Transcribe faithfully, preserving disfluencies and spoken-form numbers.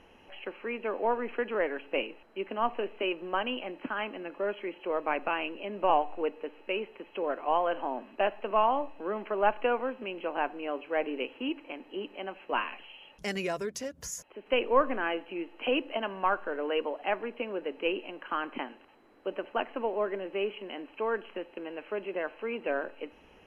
extra freezer or refrigerator space. You can also save money and time in the grocery store by buying in bulk with the space to store it all at home. Best of all, room for leftovers means you'll have meals ready to heat and eat in a flash. Any other tips? To stay organized, use tape and a marker to label everything with a date and contents. With the flexible organization and storage system in the Frigidaire freezer, it's